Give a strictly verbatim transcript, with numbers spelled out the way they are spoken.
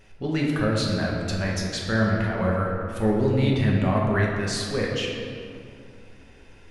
We'll leave Carson out of tonight's experiment, however, for we'll need him to operate this switch.